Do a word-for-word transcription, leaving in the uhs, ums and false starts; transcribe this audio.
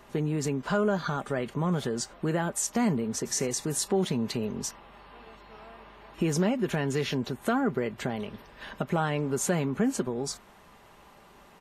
been using polar heart rate monitors with outstanding success with sporting teams. He has made the transition to thoroughbred training, applying the same principles